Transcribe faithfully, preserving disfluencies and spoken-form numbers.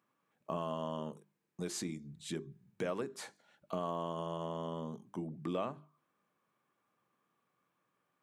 Uh, let's see, Jabelit, uh, Gubla,